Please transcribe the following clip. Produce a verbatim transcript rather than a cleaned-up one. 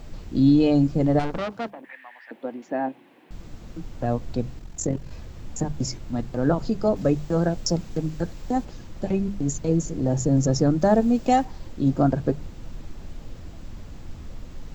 Y en General Roca también vamos a actualizar, dado que se servicio meteorológico, veintidós grados de temperatura, treinta y seis la sensación térmica, y con respecto